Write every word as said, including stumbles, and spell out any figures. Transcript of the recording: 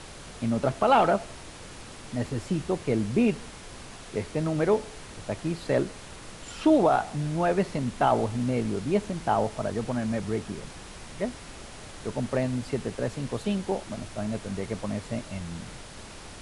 En otras palabras, necesito que el bit de este número, que está aquí, cell, suba nueve centavos y medio, diez centavos para yo ponerme break even. ¿Okay? Yo compré en siete tres cinco cinco, bueno, esta vaina tendría que ponerse en